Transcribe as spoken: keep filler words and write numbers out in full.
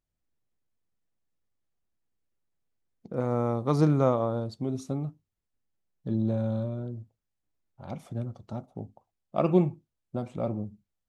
آه غزل، آه اسمه إيه ده، استنى. ال- آه، عارفه ده، انا كنت عارفه. ارجون. لا مش الارجون.